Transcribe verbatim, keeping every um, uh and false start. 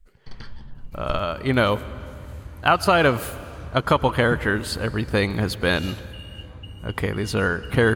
Uh, you know, outside of a couple characters, everything has been... Okay, these are characters.